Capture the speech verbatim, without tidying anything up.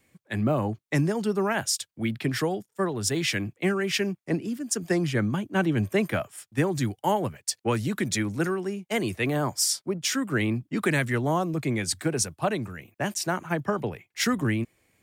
and mow, and they'll do the rest. Weed control, fertilization, aeration, and even some things you might not even think of. They'll do all of it, while you can do literally anything else. With TruGreen, you can have your lawn looking as good as a putting green. That's not hyperbole. TruGreen